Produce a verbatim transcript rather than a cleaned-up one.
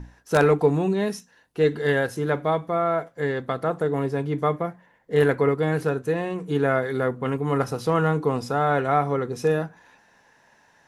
O sea, lo común es que eh, así la papa, eh, patata, como dicen aquí, papa, eh, la colocan en el sartén y la, la ponen como la sazonan con sal, ajo, lo que sea.